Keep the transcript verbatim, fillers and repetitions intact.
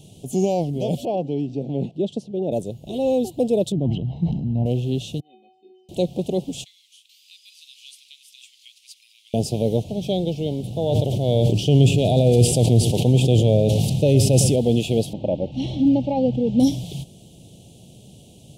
Cudownie. Do przodu idziemy. Jeszcze sobie nie radzę, ale będzie raczej dobrze. Na razie się nie ma. Tak po trochu się bilansowego. Trochę się angażujemy w koła, trochę uczymy się, ale jest całkiem spoko. Myślę, że w tej sesji obędzie się bez poprawek. Naprawdę trudno.